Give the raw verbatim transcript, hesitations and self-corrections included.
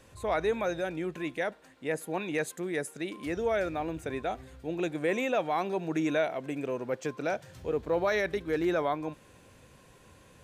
So அதே மாதிரி தான் நியூட்ரிகேப் S one S two S three எதுவாக இருந்தாலும் சரி தான். உங்களுக்கு வெளியில் வாங்க முடியல அப்படிங்கிற ஒரு பட்சத்தில் ஒரு ப்ரோபயோட்டிக் வெளியில் வாங்க